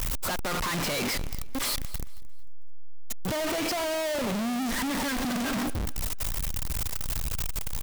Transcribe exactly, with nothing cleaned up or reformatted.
That's our pancake. Perfect.